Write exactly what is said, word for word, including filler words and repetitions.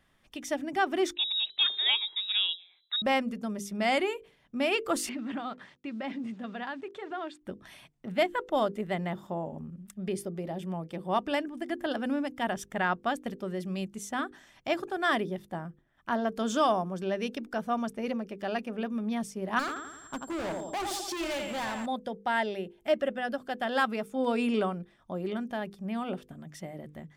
Και ξαφνικά βρίσκω Πέμπτη το μεσημέρι με είκοσι ευρώ την Πέμπτη το βράδυ και δώσ' του. Δεν θα πω ότι δεν έχω μπει στον πειρασμό κι εγώ, απλά είναι που δεν καταλαβαίνουμε, με καρασκράπας, τριτοδεσμήτησα, έχω τον Άρη γι' αυτά. Αλλά το ζω όμως, δηλαδή εκεί που καθόμαστε ήρεμα και καλά και βλέπουμε μια σειρά, ακούω, όχι ρε γαμώ το πάλι, έπρεπε να το έχω καταλάβει αφού ο Ήλον, ο Ήλον τα κινεί όλα αυτά να ξέρετε.